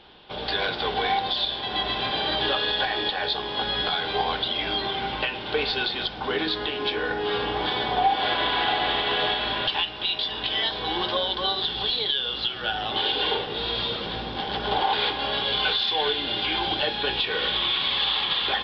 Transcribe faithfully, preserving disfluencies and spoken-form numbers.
There's the wings. The Phantasm. I want you. And faces his greatest danger. Can't be too careful with all those weirdos around. A soaring new adventure.